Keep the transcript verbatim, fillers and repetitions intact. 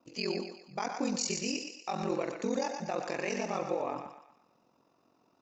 va coincidir amb l'obertura del carrer de Balboa.